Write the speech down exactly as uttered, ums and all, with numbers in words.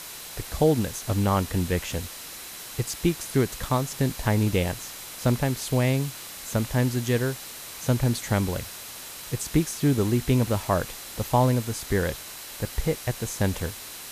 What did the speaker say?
the coldness of non-conviction. It speaks through its constant tiny dance, sometimes swaying, sometimes a jitter, sometimes trembling. It speaks through the leaping of the heart, the falling of the spirit, the pit at the center,